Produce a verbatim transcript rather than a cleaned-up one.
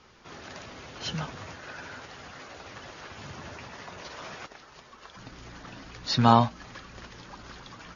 是吗？是吗？